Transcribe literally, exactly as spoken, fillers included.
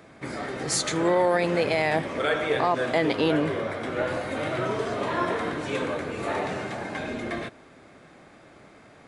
Just drawing the air up and in.